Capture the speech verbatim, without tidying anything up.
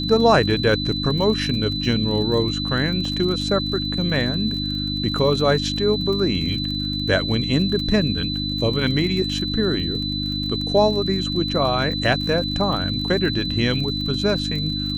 delighted at the promotion of General Rosecrans to a separate command because I still believed that when independent of an immediate superior, the qualities which I, at that time, credited him with possessing